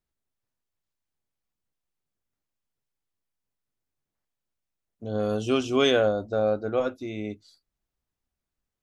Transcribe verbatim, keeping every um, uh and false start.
آه، جورج ويا ده دلوقتي